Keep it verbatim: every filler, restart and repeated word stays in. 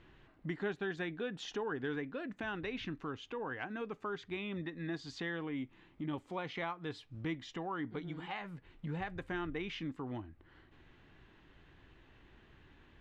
Because there's a good story. There's a good foundation for a story. I know the first game didn't necessarily, you know, flesh out this big story, but mm-hmm. you have you have the foundation for one.